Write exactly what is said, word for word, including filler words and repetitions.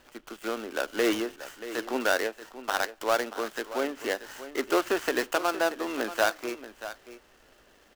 Constitución y las leyes secundarias para actuar en consecuencia. Entonces se le está mandando un mensaje